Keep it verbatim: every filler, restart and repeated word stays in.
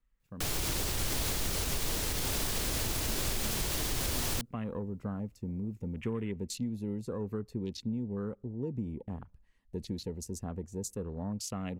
For by Overdrive to move the majority of its users over to its newer Libby app. The two services have existed alongside